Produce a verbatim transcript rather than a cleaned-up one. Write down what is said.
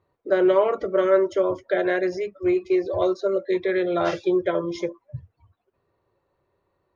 The north branch of Canarsie Creek is also located in Larkin Township.